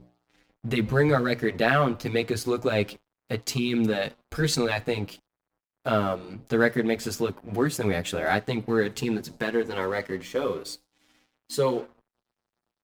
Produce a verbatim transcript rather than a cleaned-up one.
they bring our record down to make us look like a team that, personally, I think um, the record makes us look worse than we actually are. I think we're a team that's better than our record shows. So